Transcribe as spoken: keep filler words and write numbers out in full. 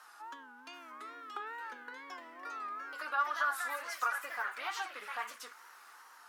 И когда уже освоились простых арпеджио, переходите